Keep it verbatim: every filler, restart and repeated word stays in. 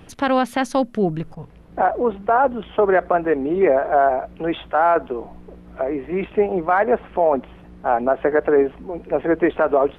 para o acesso ao público. Ah, os dados sobre a pandemia ah, no Estado ah, existem em várias fontes. Ah, na, Secretaria, na Secretaria Estadual de